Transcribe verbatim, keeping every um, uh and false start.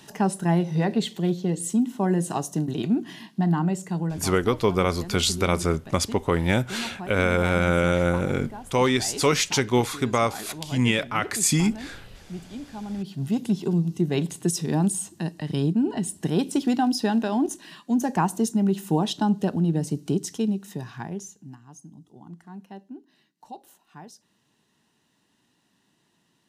Podcast drei Hörgespräche Sinnvolles aus dem Leben. Mein Name ist Karola. Złego, to od razu też zdradzę na spokojnie. Eee, to jest coś, czego chyba w kinie akcji Mit ihm kann man nämlich wirklich um die Welt des Hörens äh, reden. Es dreht sich wieder ums Hören bei uns. Unser Gast ist nämlich Vorstand der Universitätsklinik für Hals-, Nasen- und Ohrenkrankheiten. Kopf, Hals...